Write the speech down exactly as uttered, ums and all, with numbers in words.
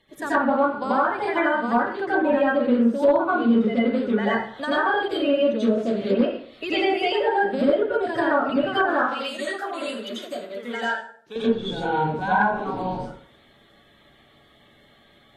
சம்பவம் வார்த்தைகளால் வர்ணிக்க முடியாத பெரும் சோகம் என்று தெரிவித்துள்ள நகரத்தில் மேயர் ஜோசப் கிளே இதனை செய்தவர் வெறுப்பு மிக்கவராக இருக்க முடியும் என்று தெரிவித்துள்ளார்.